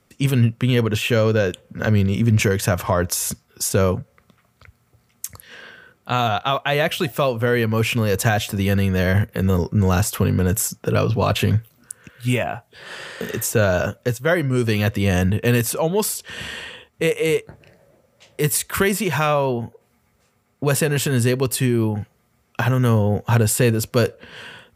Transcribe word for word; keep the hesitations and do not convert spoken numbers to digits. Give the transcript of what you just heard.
even being able to show that, I mean, even jerks have hearts. So uh, I, I actually felt very emotionally attached to the ending there in the in the last twenty minutes that I was watching. Yeah, it's uh, it's very moving at the end, and it's almost it. it it's crazy how Wes Anderson is able to, I don't know how to say this, but